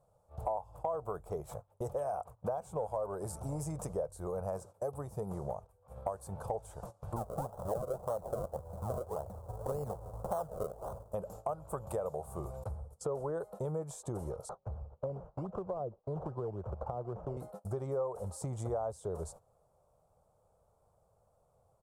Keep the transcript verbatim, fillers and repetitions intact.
A harborcation. Yeah, National Harbor is easy to get to and has everything you want. Arts and culture, and unforgettable food. So we're Image Studios, and we provide integrated photography, video, and C G I service